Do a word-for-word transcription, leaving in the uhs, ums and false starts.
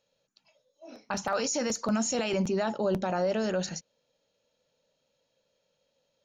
Hasta hoy se desconoce la identidad o el paradero de los asesinos.